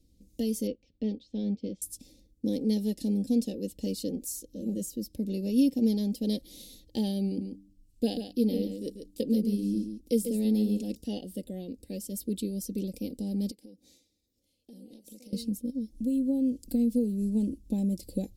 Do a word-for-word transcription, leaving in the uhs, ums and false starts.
basic bench scientists might never come in contact with patients, and this was probably where you come in, Antoinette. Um, but, you know, that, that maybe, is there any, like, part of the grant process, would you also be looking at biomedical um, applications that way? We want, going forward, we want biomedical